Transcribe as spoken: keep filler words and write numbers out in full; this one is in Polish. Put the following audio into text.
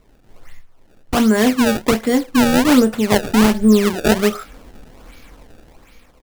A my, niestety, nie możemy czuwać nad nimi w owych